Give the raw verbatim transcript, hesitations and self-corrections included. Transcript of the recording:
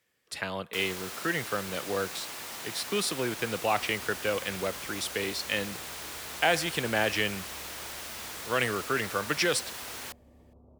Talent, a recruiting firm that works exclusively within the blockchain, crypto, and Web three space. And as you can imagine, running a recruiting firm, but just